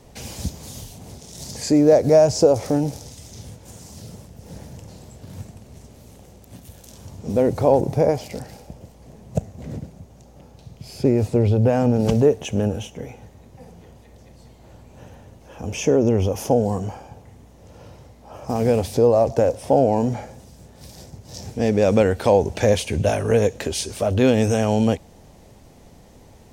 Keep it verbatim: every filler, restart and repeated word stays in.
See that guy suffering. I better call the pastor. See if there's a down in the ditch ministry. I'm sure there's a form. I got to fill out that form. Maybe I better call the pastor direct, because if I do anything, I won't make